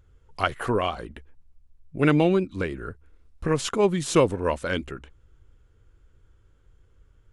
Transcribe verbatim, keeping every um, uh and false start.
I cried, when a moment later Praskovy Sovorov entered.